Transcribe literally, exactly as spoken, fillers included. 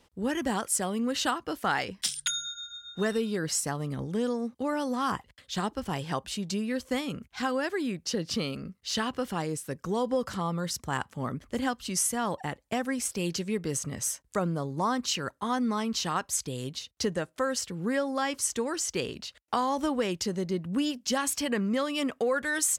What about selling with Shopify? Whether you're selling a little or a lot, Shopify helps you do your thing, however you cha-ching. Shopify is the global commerce platform that helps you sell at every stage of your business. From the launch your online shop stage to the first real-life store stage, all the way to the did we just hit a million orders